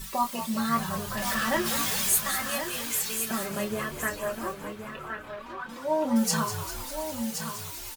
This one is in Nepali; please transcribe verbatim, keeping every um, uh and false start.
पकेट मारहरूका कारण स्थानीय रेल स्टेसनहरूमा यात्रा गर्न हुन्छ हुन्छ